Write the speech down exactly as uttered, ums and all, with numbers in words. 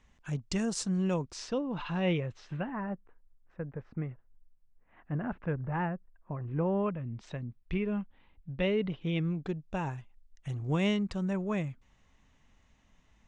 "It doesn't look so high as that," said the smith. And after that our Lord and Saint Peter bade him good-bye, and went on their way.